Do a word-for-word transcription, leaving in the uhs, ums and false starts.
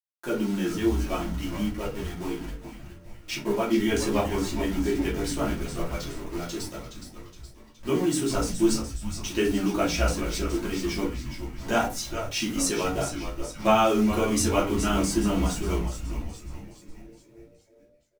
că Dumnezeu îți va împlini toate nevoile. Și probabil El se va folosi de diferite persoane pentru a face lucrul acesta. Domnul Iisus a spus, citesc din Luca șase, versetul treizeci și opt, dați și vi se va da, ba încă vi se va turna în sân o măsură.